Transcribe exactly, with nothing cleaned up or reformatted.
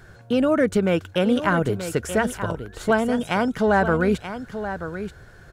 In order to make any outage successful, planning and collaboration